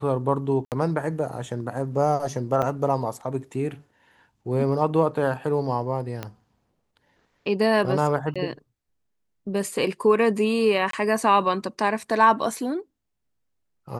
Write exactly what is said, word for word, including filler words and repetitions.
اكتر برضو كمان بحب عشان بحبها عشان بحب بلعب مع اصحابي كتير وبنقضي وقت حلو مع بعض يعني. ايه ده؟ فانا بس بحب. بس الكورة دي حاجة صعبة، انت بتعرف تلعب اصلا؟